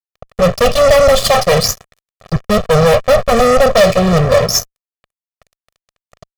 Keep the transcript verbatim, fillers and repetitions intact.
We're taking down the shutters. The people were opening the bedroom windows.